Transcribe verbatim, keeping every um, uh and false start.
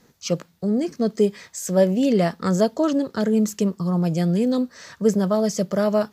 Щоб уникнути свавілля, за кожним римським громадянином визнавалося право